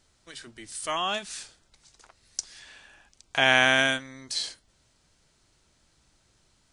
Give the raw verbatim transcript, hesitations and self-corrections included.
which would be five, and